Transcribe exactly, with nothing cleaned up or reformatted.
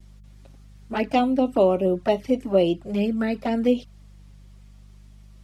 Mae ganddo fo rywbeth i ddweud neu mae ganddi?